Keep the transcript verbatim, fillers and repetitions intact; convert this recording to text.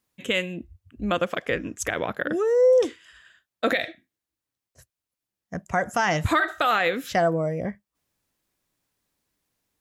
Anakin motherfucking Skywalker. Woo! Okay. Part five. Part five. Shadow Warrior.